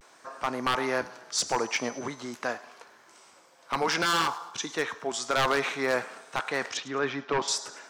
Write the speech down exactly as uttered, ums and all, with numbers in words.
Panny Marie společně uvidíte. A možná při těch pozdravech je také příležitost